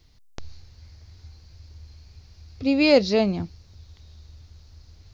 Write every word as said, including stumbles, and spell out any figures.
привет женя